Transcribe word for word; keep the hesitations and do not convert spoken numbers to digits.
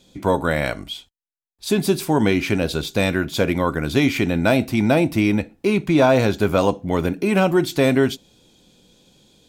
programs. Since its formation as a standard-setting organization in nineteen nineteen, A P I has developed more than eight hundred standards